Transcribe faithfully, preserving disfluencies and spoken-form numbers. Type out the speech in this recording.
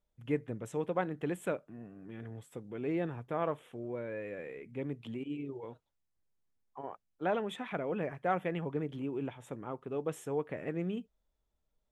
جدا. بس هو طبعا انت لسه م- يعني مستقبليا هتعرف هو جامد ليه و... آه، لا لا مش هحرق، اقول هتعرف يعني هو جامد ليه وايه اللي حصل معاه وكده. بس هو كأنمي